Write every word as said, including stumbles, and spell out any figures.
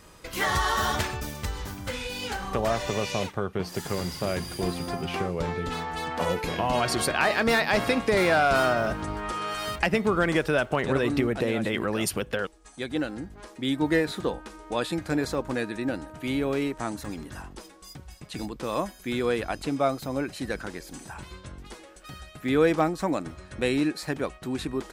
The Last of Us on purpose to coincide closer to the show ending. Oh, okay. Oh, I see what you're saying. I, I mean, I, I think they, uh, I think we're going to get to that point where they do a day and date release with their. 여기는 미국의 수도 워싱턴에서 보내드리는 브이오에이 방송입니다. 지금부터 브이오에이 아침 방송을 시작하겠습니다. 브이오에이 방송은 매일 새벽 두 시부터